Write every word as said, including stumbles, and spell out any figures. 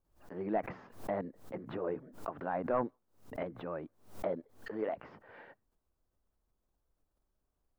relax en enjoy. Of draai het om, enjoy en relax.